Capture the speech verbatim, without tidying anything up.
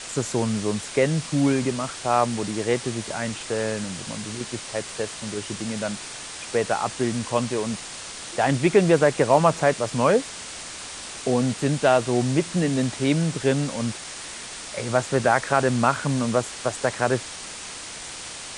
das so ein, so ein Scan-Tool gemacht haben, wo die Geräte sich einstellen und wo man Beweglichkeitstests und solche Dinge dann später abbilden konnte. Und da entwickeln wir seit geraumer Zeit was Neues und sind da so mitten in den Themen drin. Und ey, was wir da gerade machen und was, was da gerade